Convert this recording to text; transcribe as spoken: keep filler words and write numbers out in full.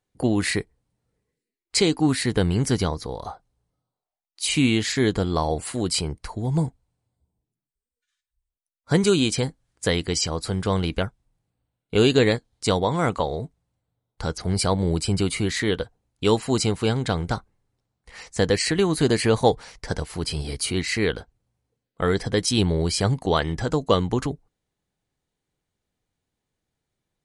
故事。这故事的名字叫做去世的老父亲托梦。很久以前，在一个小村庄里边，有一个人叫王二狗。他从小母亲就去世了，由父亲抚养长大。在他十六岁的时候，他的父亲也去世了，而他的继母想管他都管不住。